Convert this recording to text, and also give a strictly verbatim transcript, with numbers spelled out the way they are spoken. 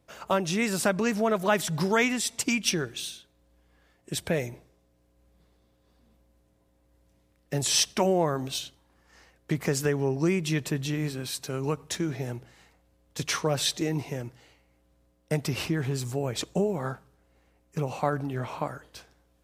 on Jesus, I believe one of life's greatest teachers is pain. And storms, because they will lead you to Jesus, to look to him, to trust in him, and to hear his voice. Or it'll harden your heart.